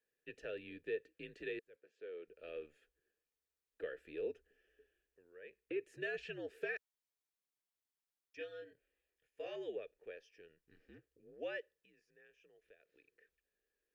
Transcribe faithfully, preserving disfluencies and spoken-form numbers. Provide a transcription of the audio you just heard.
to tell you that in today's episode of Garfield, right, it's National Fat. John, follow-up question. Mm-hmm. What is National Fat Week?